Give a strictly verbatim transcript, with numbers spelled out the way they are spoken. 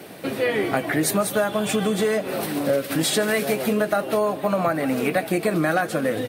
আর Christmas তো এখন শুধু যে খ্রিস্টানরাই কেক কিনবে তার তো কোনো মানে নেই, এটা কেকের মেলা চলে।